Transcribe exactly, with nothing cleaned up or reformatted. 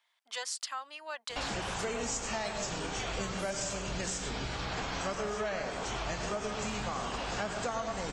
Just tell me what dish. The greatest tag team in wrestling history, Brother Ray and Brother Devon, have dominated.